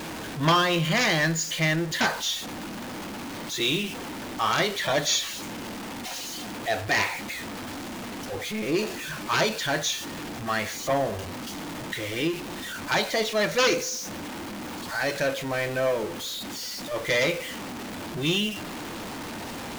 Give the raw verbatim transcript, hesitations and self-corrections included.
My hands can touch. See, I touch a bag. Okay, I touch my phone. Okay, I touch my face. I touch my nose. Okay, we